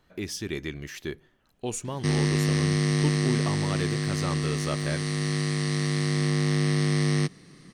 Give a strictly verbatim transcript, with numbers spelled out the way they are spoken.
esir edilmişti. Osmanlı ordusunun Kutbul Amare'de kazandığı zafer,